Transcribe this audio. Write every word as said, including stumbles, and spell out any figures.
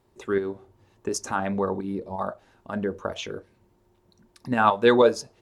through this time where we are under pressure. Now, there was